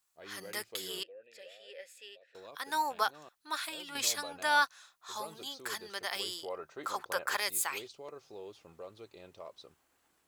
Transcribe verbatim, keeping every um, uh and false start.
Are you ready for ꯍꯟꯗꯛꯀꯤ your learning ꯆꯍꯤ guide? ꯑꯁꯤ Buckle up and ꯑꯅꯧꯕ hang on. As you know by ꯃꯍꯩꯂꯣꯏꯁꯪꯗ now, the ꯍꯧꯅꯤ Brunswick Sewer ꯈꯟꯕꯗ District ꯑꯩ wastewater treatment ꯈꯧꯇꯛ plant ꯈꯔ receives ꯆꯥꯏ. wastewater flows from Brunswick and Topsom.